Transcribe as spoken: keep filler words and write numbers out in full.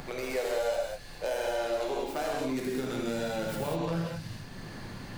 manier, uh, uh, op een veilige manier te kunnen uh, verlopen.